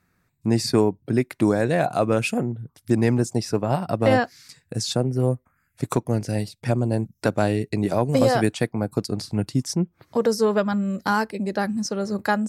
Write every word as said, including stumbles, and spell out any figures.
nicht so Blickduelle, aber schon. Wir nehmen das nicht so wahr, aber ja. es ist schon so, wir gucken uns eigentlich permanent dabei in die Augen, ja. außer wir checken mal kurz unsere Notizen. Oder so, wenn man arg in Gedanken ist oder so ganz